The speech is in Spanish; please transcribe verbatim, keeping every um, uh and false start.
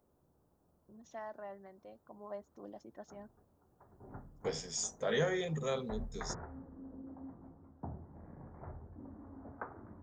O sea, realmente, ¿cómo ves tú la situación? Pues estaría bien realmente.